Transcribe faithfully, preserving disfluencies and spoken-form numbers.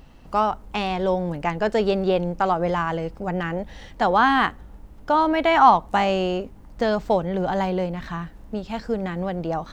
ก็แอร์ลงเหมือนกันก็จะเย็นๆตลอดเวลาเลยวันนั้นแต่ว่าก็ไม่ได้ออกไปเจอฝนหรืออะไรเลยนะคะมีแค่คืนนั้นวันเดียว